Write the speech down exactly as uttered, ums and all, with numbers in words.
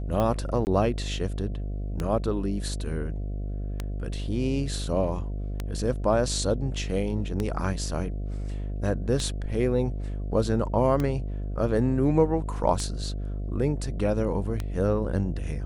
Not a light shifted, not a leaf stirred, but he saw, as if by a sudden change in the eyesight, that this paling was an army of innumerable crosses linked together over hill and dale.